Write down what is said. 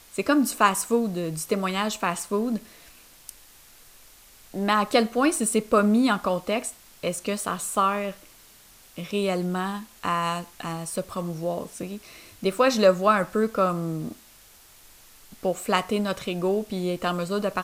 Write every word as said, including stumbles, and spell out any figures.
C'est comme du fast-food, du témoignage fast-food. Mais à quel point, si c'est pas mis en contexte, est-ce que ça sert réellement à, à se promouvoir, tu sais? Des fois, je le vois un peu comme pour flatter notre ego puis être en mesure de